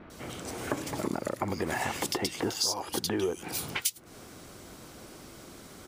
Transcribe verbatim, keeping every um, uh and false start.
No matter, I'm gonna have to take this off to do it.